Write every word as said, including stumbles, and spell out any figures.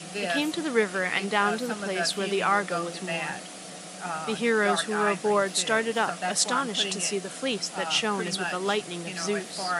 We came to the river and down to the place where the Argo was moored. The heroes who were aboard started up, astonished to see the fleece that shone as with the lightning of Zeus.